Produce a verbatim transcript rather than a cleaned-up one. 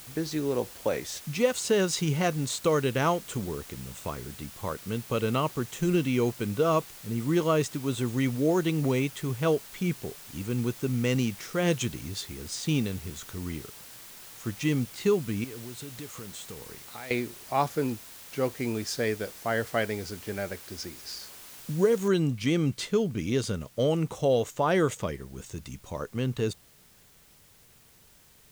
busy little place. Jeff says he hadn't started out to work in the fire department, but an opportunity opened up, and he realized it was a rewarding way to help people, even with the many tragedies he has seen in his career. For Jim Tilby, it was a different story. I often jokingly say that firefighting is a genetic disease. Reverend Jim Tilby is an on-call firefighter with the department. As